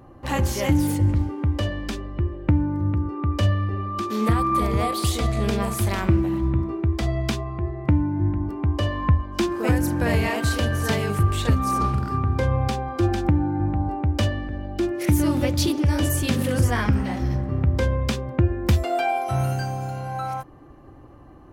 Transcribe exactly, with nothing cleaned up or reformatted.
Hadżety. Na tyle przytul nas rambę. Chłec bajacie zajął w przedzong. Chcą wecidnąć i w rozambę.